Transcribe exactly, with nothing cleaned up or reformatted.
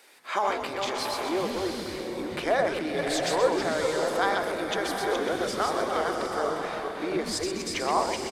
How I can just feel you can be extraordinary. The fact that you just feel good, it's not like you have to go be a Steve Jobs.